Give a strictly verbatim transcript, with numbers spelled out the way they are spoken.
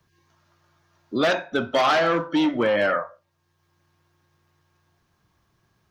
Let the buyer beware.